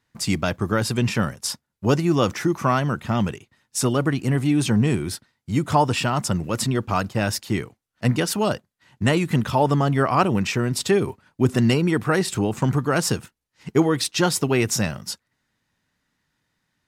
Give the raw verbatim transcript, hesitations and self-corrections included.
To you by Progressive Insurance. Whether you love true crime or comedy, celebrity interviews or news, you call the shots on what's in your podcast queue. And guess what? Now you can call them on your auto insurance too with the Name Your Price tool from Progressive. It works just the way it sounds.